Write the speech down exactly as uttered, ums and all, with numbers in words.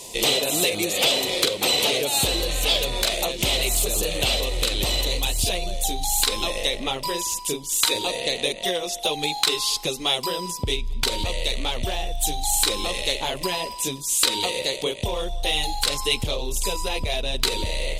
Yeah, the ladies welcome me. Yeah, the fellas in the back. Okay, they twisting up a belly. Okay, my chain too silly. Okay, my wrist too silly. Okay, the girls throw me fish cause my rims big willy. Okay, my ride too silly. Okay, I ride too silly. Okay, with poor fantastic hoes cause I got a dilly.